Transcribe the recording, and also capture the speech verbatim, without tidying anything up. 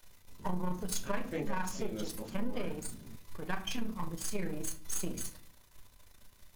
Although the strike passage of ten days, production on the series ceased.